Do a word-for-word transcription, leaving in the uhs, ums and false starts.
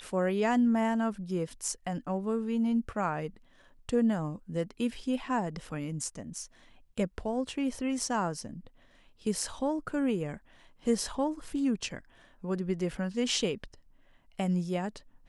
for a young man of gifts and overweening pride to know that if he had, for instance, a paltry three thousand, his whole career, his whole future would be differently shaped, and yet